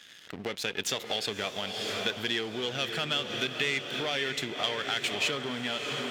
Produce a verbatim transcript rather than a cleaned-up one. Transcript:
website itself also got one. That video will have come out the day prior to our actual show going out.